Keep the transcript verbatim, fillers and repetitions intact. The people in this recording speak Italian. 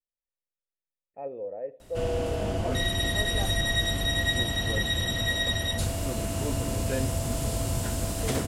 Allora, e sto...